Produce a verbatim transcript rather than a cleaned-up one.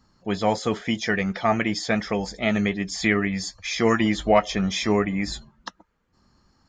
was also featured in Comedy Central's animated series Shorty's Watchin' Shorties.